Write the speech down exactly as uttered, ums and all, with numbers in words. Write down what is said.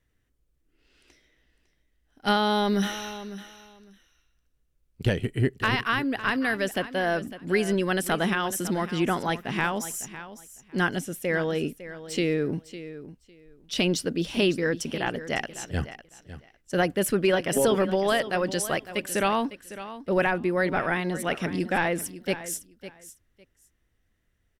Um. Okay. Here, here, I, I'm I'm nervous that the reason you want to sell the house is more because you don't like the house, not necessarily to change the behavior to get out of debt. Yeah. Yeah. So like this would be like a silver bullet that would just like fix it all. But what I would be worried about, Ryan, is like, have you guys fixed